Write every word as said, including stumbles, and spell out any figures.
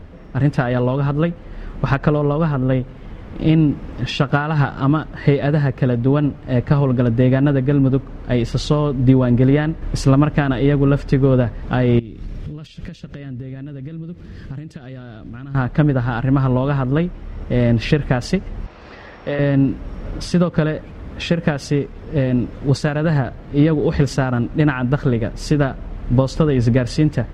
arrinta ayaa looga hadlay. waxaa kaloo looga hadlay in shaqaalaha ama hay-adaha kala duwan ee ka howlgala deegaanada galmudug ay isa soo diiwaangeliyaan isla markaana iyagu laftigooda ay ka shaqeeyaan deegaanada galmudug. arrinta ayaa macnaha ka mid ahaa arrimaha looga hadlay shirkaasi. sidoo kale shirkaasi wasaaradaha iyagu u xilsaaran dhinaca dakhliga sida boostada iyo isgaarsiinta